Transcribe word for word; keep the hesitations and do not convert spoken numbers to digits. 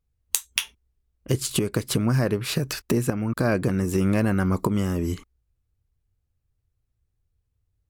Ekicweka kimwe hari bishatu kutezamu nkaaga nizingana na makumi abiri.